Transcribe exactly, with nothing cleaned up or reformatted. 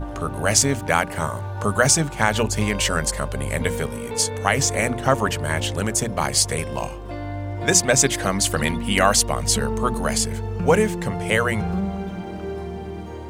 Progressive dot com. Progressive Casualty Insurance Company and Affiliates. Price and coverage match limited by state law. This message comes from N P R sponsor Progressive. What if comparing